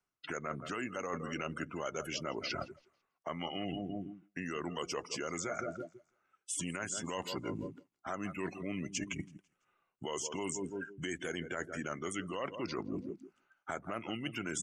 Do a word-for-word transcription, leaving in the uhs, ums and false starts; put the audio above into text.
کردم جایی قرار بگیرم که تو هدفش نباشم. اما اون این یارو قاچاقچیه رو زد. سینه‌اش سوراخ شده بود. همینطور خون میچکید. واسکوز بهترین تک تیرانداز گارد کجا بود؟ حتما اون میتونست